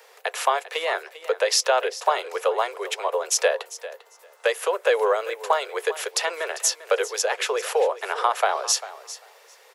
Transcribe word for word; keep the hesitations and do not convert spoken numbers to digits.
at five p m, but they started playing with a language model instead. They thought they were only playing with it for ten minutes, but it was actually four and a half hours.